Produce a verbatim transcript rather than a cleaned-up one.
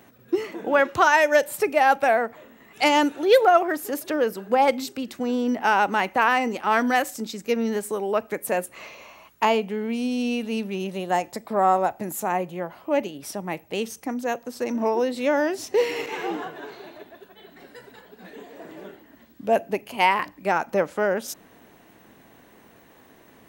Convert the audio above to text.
We're pirates together. And Lilo, her sister, is wedged between uh, my thigh and the armrest, and she's giving me this little look that says, I'd really, really like to crawl up inside your hoodie so my face comes out the same hole as yours. But the cat got there first.